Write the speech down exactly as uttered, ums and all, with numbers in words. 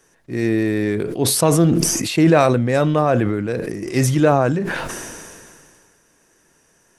Ee, o sazın şeyli hali, meyanlı hali böyle, e, ezgili hali.